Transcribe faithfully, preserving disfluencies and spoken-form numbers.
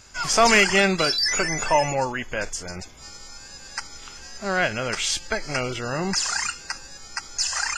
He saw me again, but couldn't call more repeats in. Alright, another Specknose room.